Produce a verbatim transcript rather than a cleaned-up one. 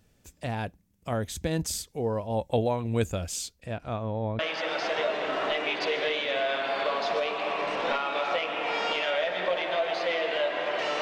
at our expense or all, along with us. Uh, along. I said it on M U T V uh, last week. Um, I think, you know, everybody knows here that